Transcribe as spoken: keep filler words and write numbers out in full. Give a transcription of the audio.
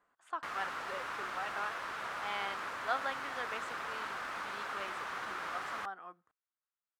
Let's talk about it quickly, why not? And love languages are basically unique ways that you can love someone or